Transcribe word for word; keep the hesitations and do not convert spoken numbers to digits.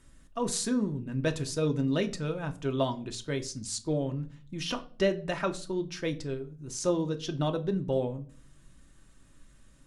Oh, soon, and better so than later, after long disgrace and scorn, you shot dead the household traitor, the soul that should not have been born.